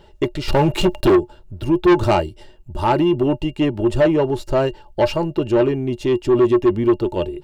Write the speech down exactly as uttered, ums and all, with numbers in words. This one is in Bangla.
একটি সংক্ষিপ্ত, দ্রুত ঘাই ভারী বোটটিকে বোঝাই অবস্থায় অশান্ত জলের নিচে চলে যেতে বিরত করে।